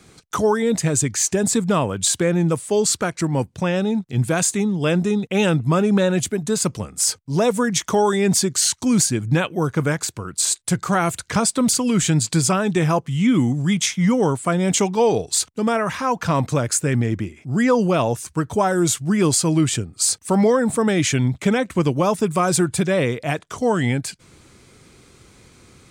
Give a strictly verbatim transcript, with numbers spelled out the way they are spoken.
Corient has extensive knowledge spanning the full spectrum of planning, investing, lending, and money management disciplines. Leverage Corient's exclusive network of experts to craft custom solutions designed to help you reach your financial goals, no matter how complex they may be. Real wealth requires real solutions. For more information, connect with a wealth advisor today at Corient.